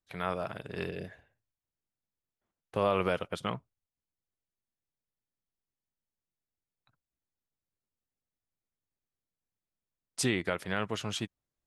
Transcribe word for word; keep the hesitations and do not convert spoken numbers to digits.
Que nada, eh, todo albergues, ¿no? Sí, que al final pues son sitios